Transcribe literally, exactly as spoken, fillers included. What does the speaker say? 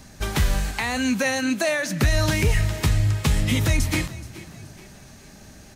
And then there's Billy. He thinks people